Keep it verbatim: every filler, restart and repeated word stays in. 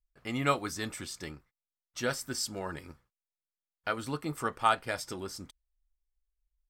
And you know, it was interesting. Just this morning, I was looking for a podcast to listen to.